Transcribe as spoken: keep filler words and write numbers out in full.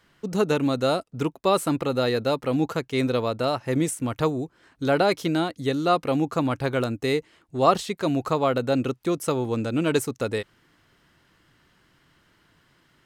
ಬೌದ್ಧಧರ್ಮದ ದ್ರುಕ್ಪಾ ಸಂಪ್ರದಾಯದ ಪ್ರಮುಖ ಕೇಂದ್ರವಾದ ಹೆಮಿಸ್ ಮಠವು ಲಡಾಖಿನ ಎಲ್ಲಾ ಪ್ರಮುಖ ಮಠಗಳಂತೆ ವಾರ್ಷಿಕ ಮುಖವಾಡದ ನೃತ್ಯೋತ್ಸವವೊಂದನ್ನು ನಡೆಸುತ್ತದೆ.